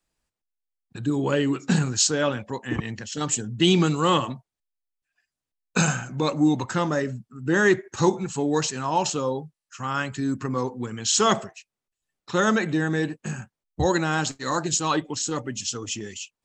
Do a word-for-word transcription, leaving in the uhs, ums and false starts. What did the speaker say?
to do away with the sale and, and, and consumption of demon rum, but will become a very potent force in also trying to promote women's suffrage. Clara McDermott organized the Arkansas Equal Suffrage Association.